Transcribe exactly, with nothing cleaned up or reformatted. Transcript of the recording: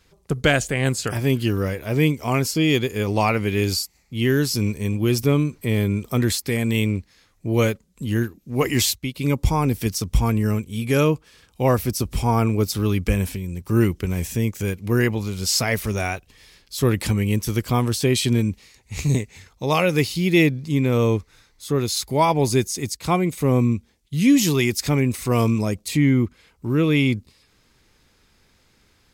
the best answer. I think you're right. I think, honestly, it, a lot of it is years and, and wisdom and understanding what you're what you're speaking upon, if it's upon your own ego or if it's upon what's really benefiting the group. And I think that we're able to decipher that sort of coming into the conversation. And a lot of the heated, you know, sort of squabbles, it's it's coming from, usually it's coming from like two really